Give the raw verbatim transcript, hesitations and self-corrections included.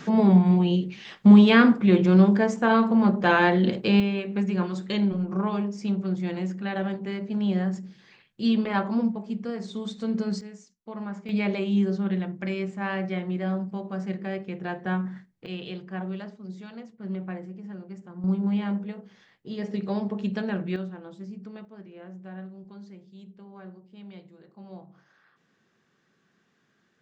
como muy, muy amplio. Yo nunca he estado como tal, eh, pues digamos, en un rol sin funciones claramente definidas y me da como un poquito de susto. Entonces, por más que ya he leído sobre la empresa, ya he mirado un poco acerca de qué trata eh, el cargo y las funciones, pues me parece que es algo que está muy, muy amplio y estoy como un poquito nerviosa. No sé si tú me podrías dar algún consejito o algo que me ayude como